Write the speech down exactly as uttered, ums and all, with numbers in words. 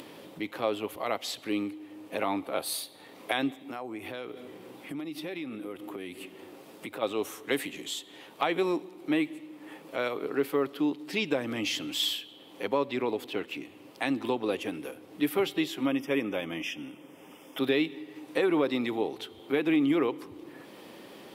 because of Arab Spring around us. And now we have humanitarian earthquake because of refugees. I will make, uh, refer to three dimensions about the role of Turkey and global agenda. The first is humanitarian dimension. Today, everybody in the world, whether in Europe,